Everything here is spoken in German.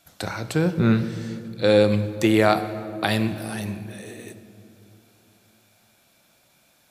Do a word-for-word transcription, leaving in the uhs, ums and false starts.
hatte, mhm. ähm, der ein, ein